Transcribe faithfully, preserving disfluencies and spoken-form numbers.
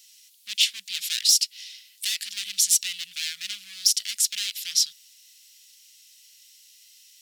which would be a first. That could let him suspend environmental rules to expedite fossil